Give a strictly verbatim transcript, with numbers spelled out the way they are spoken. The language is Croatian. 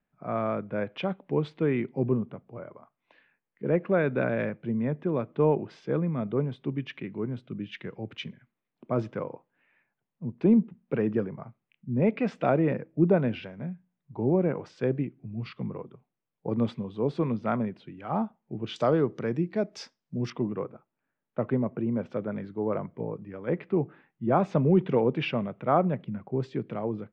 da je čak postoji obrnuta pojava. Rekla je da je primijetila to u selima Donjostubičke i Gornjostubičke općine. Pazite ovo. U tim predjelima neke starije udane žene govore o sebi u muškom rodu. Odnosno uz osobnu zamjenicu ja uvrštavaju predikat muškog roda. Tako ima primjer, sada ne izgovaram po dijalektu. Ja sam ujutro otišao na travnjak i nakosio travu za